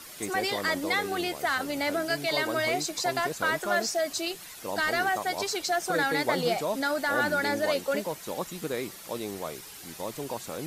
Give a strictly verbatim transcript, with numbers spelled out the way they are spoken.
मधील अज्ञान मुलीचा विनयभंग केल्यामुळे शिक्षकात पाच वर्षाची कारावासाची शिक्षा सुनावण्यात आली आहे. नऊ दहा दोन हजार एकोणीस